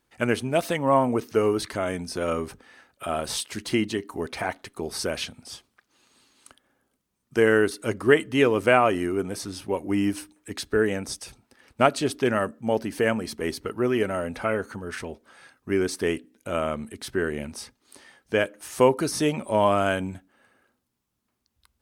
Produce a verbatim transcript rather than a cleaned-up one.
And there's nothing wrong with those kinds of uh, strategic or tactical sessions. There's a great deal of value, and this is what we've experienced, not just in our multifamily space, but really in our entire commercial real estate um, experience, that focusing on